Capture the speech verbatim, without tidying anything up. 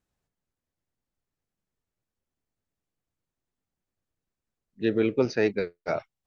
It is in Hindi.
जी बिल्कुल सही कहा।